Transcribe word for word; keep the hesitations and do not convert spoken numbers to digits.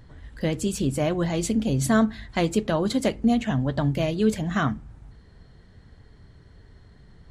佢嘅支持者會喺星期三係接到出席呢一場活動嘅邀請函。